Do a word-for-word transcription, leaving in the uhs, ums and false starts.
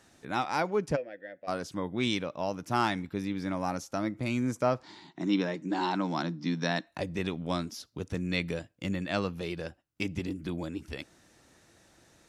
And I, I would tell my grandpa to smoke weed all the time because he was in a lot of stomach pains and stuff. And he'd be like, nah, I don't want to do that. I did it once with a nigga in an elevator. It didn't do anything.